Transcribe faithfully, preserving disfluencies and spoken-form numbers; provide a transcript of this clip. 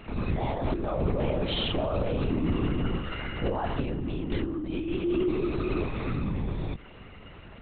That's no way of showing what you mean to me.